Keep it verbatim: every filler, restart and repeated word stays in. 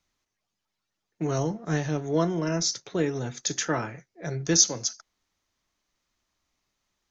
Well, I have one last play left to try, and this one's